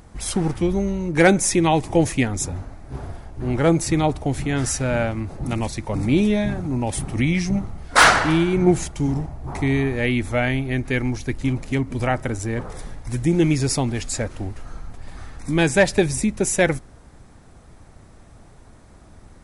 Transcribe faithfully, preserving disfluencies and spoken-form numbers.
Sobretudo um grande sinal de confiança. Um grande sinal de confiança na nossa economia, no nosso turismo e no futuro que aí vem em termos daquilo que ele poderá trazer de dinamização deste setor. Mas esta visita serve